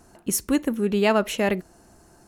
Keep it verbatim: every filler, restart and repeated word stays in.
испытываю ли я вообще оргазм.